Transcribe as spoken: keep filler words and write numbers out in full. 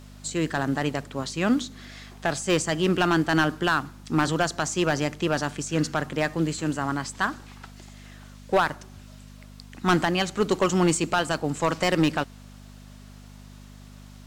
i calendari d'actuacions. Tercer, seguir implementant el pla mesures passives i actives eficients per crear condicions de benestar. Quart, mantenir els protocols municipals de confort tèrmic